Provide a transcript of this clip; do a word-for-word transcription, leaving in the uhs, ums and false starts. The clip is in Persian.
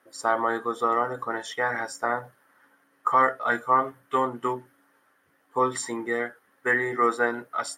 سرمایه‌گذاران کنشگر هستند: کارل ایکن، دون دوک، پل سینگر، بری روزن